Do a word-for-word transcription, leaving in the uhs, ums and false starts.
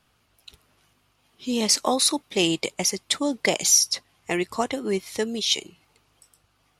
He has also played as a tour guest and recorded with The Mission.